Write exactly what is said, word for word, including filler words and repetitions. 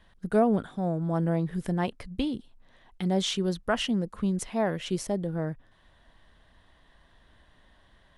The girl went home, wondering who the knight could be, and as she was brushing the queen's hair, she said to her,